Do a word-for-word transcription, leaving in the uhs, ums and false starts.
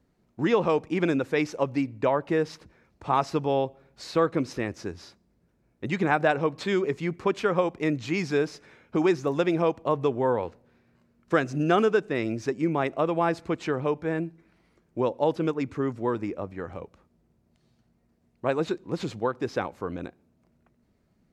Real hope even in the face of the darkest possible circumstances. And you can have that hope too if you put your hope in Jesus, who is the living hope of the world. Friends, none of the things that you might otherwise put your hope in will ultimately prove worthy of your hope. Right? Let's just, let's just work this out for a minute.